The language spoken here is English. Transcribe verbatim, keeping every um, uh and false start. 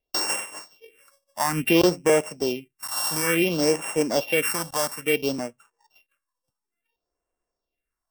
On Joe's birthday, Mary makes him a special birthday dinner.